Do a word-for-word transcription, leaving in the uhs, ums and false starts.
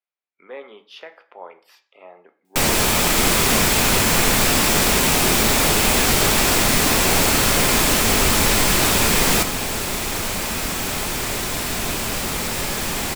many checkpoints and